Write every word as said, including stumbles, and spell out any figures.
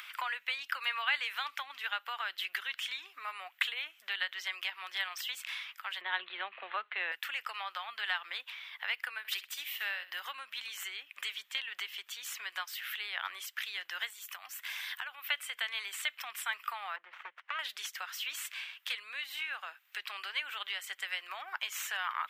Quand le pays commémorait les vingt ans du rapport du Grütli, moment clé de la Deuxième Guerre mondiale en Suisse, quand le général Guisan convoque tous les commandants de l'armée avec comme objectif de remobiliser, d'éviter le défaitisme, d'insuffler un esprit de résistance. Alors on fête cette année les soixante-quinze ans de cette page d'histoire suisse. Quelle mesure peut-on donner aujourd'hui à cet événement? Est-ce un